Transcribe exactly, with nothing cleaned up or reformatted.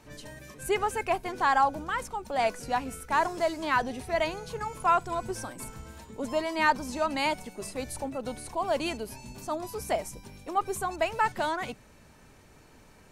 Se você quer tentar algo mais complexo e arriscar um delineado diferente, não faltam opções. Os delineados geométricos feitos com produtos coloridos são um sucesso e uma opção bem bacana e